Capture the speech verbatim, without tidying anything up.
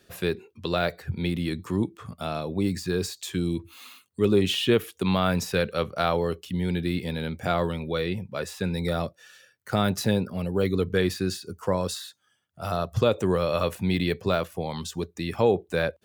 Black Media Group. Uh, we exist to really shift the mindset of our community in an empowering way by sending out content on a regular basis across a plethora of media platforms with the hope that